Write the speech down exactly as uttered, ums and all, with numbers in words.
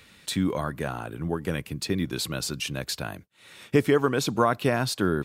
to our God. And we're going to continue this message next time. If you ever miss a broadcast or